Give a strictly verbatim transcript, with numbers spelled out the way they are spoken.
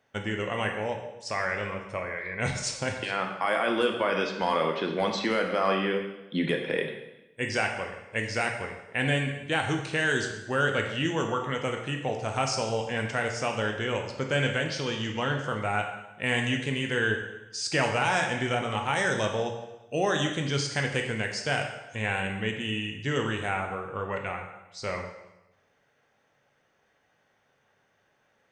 I do that. I'm like, well, sorry, I don't know what to tell you. You know, it's like, yeah, I, I live by this motto, which is once you add value, you get paid. Exactly, exactly. And then, yeah, who cares where, like you were working with other people to hustle and try to sell their deals. But then eventually you learn from that and you can either scale that and do that on a higher level, or you can just kind of take the next step and maybe do a rehab or, or whatnot. So